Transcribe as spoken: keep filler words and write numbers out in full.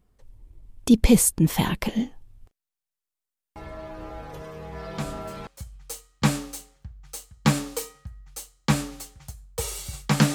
Die Pistenferkel.